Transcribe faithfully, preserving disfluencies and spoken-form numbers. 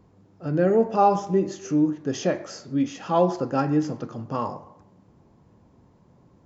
a narrow path leads through the shacks which house the guardians of the compound